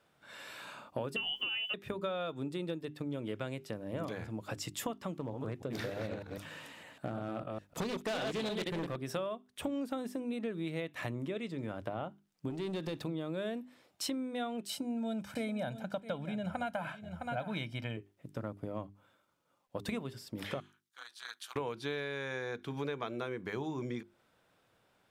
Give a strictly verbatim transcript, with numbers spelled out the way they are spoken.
어제 대표가 문재인 전 대통령 예방했잖아요. 네. 그래서 뭐 같이 추어탕도 먹고 했던데 아, 보니까 이재명 대표는 거기서 총선 승리를 위해 단결이 중요하다. 문재인 전 대통령은 친명 친문 프레임이 안타깝다. 우리는 하나다. 라고 얘기를 했더라고요. 어떻게 보셨습니까? 그러니까 이제 저는 어제 두 분의 만남이 매우 의미